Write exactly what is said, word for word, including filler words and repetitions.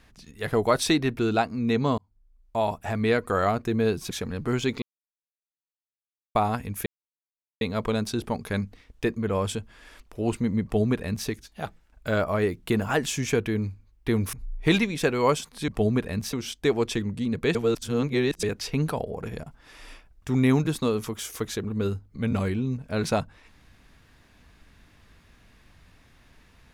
Jeg kan jo godt se, at det er blevet langt nemmere at have mere at gøre. Det med, for eksempel, jeg behøver ikke bare en finger. På et eller andet tidspunkt kan den vel også bruges med, bruge mit ansigt. Ja. Uh, og jeg, generelt synes jeg, at det er en, det er en heldigvis er det jo også til at bruge mit ansigt. Der, hvor teknologien er bedst, så jeg tænker over det her. Du nævnte sådan noget for, for eksempel med, med nøglen. Altså,